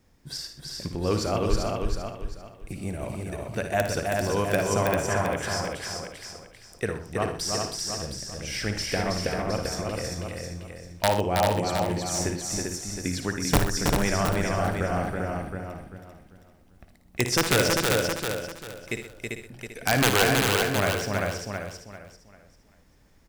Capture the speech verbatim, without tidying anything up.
and blows out, blows out, blows out, blows out. You know, you know, the ebbs and flow of that sound, that sound, like, sound, like, sound, like, it erupts, erupts and, and shrinks down, down, down, down, down, and all the while, these all these these these weird these words are going on, going on, going on, going on. It's such a, such a, such a. It, it, it. I remember, I remember when I was, when I was, when I was, when I was.